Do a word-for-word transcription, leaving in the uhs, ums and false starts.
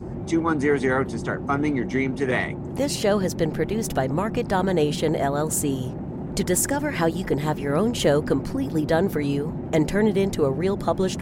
two one zero zero to start funding your dream today. This show has been produced by Market Domination, L L C. To discover how you can have your own show completely done for you and turn it into a real published